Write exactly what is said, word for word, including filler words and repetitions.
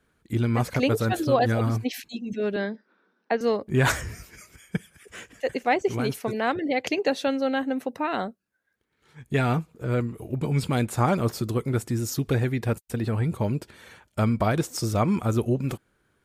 Elon Musk hat bei seinen Firmen, so, als ja, ob es nicht fliegen würde. Also, ja. ich weiß ich nicht, vom Namen her klingt das schon so nach einem Fauxpas. Ja, ähm, um, um es mal in Zahlen auszudrücken, dass dieses Super Heavy tatsächlich auch hinkommt. Ähm, beides zusammen, also oben